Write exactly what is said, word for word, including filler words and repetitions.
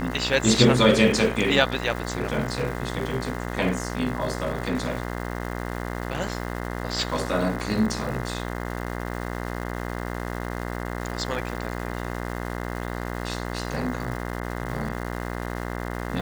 Ich werde Ich gebe euch den Tipp geben. Ja, bitte, ja, bitte. Ich gebe dir einen Tipp. Ich gebe dir einen Tipp. Du kennst ihn aus deiner Kindheit. Was? Aus deiner Kindheit. Aus meiner Kindheit. Ich, ich denke.